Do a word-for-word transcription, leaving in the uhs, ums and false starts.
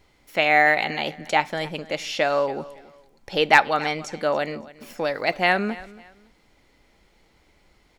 fair, and I definitely think the show paid that woman to go and flirt with him.